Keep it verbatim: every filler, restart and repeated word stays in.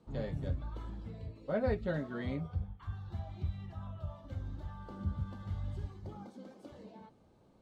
Okay, good. Why did I turn green?